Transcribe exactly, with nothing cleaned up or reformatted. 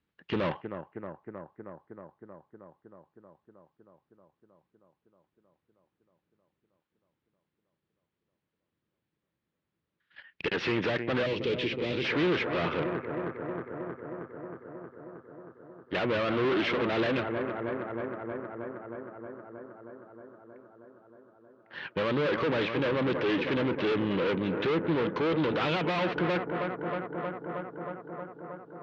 Genau, genau, genau, genau, genau, genau, genau, genau, genau, genau, genau, genau, genau, genau, genau, genau, genau, genau, genau, genau, genau, genau, genau, genau, genau, genau. Deswegen sagt man ja auch, deutsche Sprache, schwere Sprache. Ja, wenn man nur schon alleine, wenn man nur, guck mal, ich bin ja immer mit, ich bin ja mit ähm, ähm, Türken und Kurden und Araber aufgewachsen.